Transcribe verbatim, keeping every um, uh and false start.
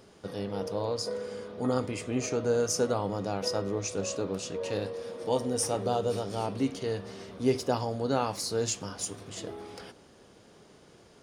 قیمت هاست، اون هم پیش بینی شده سه دهم درصد رشد داشته باشه که باز نسبت به عدد قبلی که یک دهم بوده افزایش محسوب میشه.